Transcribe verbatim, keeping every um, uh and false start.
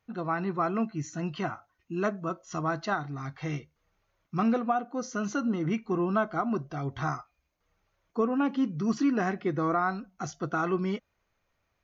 गंवाने वालों की संख्या लगभग सवा चार लाख है। मंगलवार को संसद में भी कोरोना का मुद्दा उठा। कोरोना की दूसरी लहर के दौरान अस्पतालों में